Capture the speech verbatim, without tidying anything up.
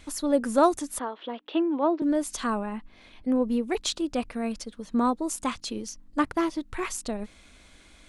house will exalt itself like King Waldemar's tower, and will be richly decorated with marble statues, like that at Prasto.